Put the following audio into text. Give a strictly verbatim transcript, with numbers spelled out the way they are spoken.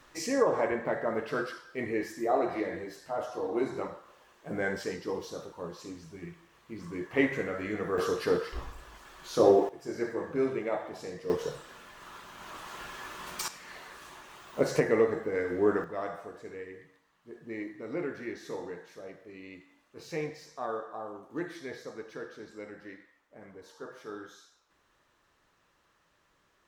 Cyril had impact on the church in his theology and his pastoral wisdom. And then Saint Joseph, of course, he's the he's the patron of the universal church. So it's as if we're building up to Saint Joseph. Let's take a look at the Word of God for today. The, the, the liturgy is so rich, right? The, the saints are our richness of the church's liturgy, and the scriptures